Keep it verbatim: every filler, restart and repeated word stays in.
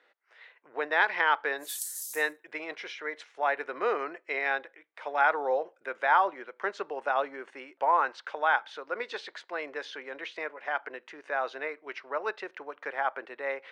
When that happens, then the interest rates fly to the moon and collateral, the value, the principal value of the bonds collapse. So let me just explain this so you understand what happened in two thousand eight, which relative to what could happen today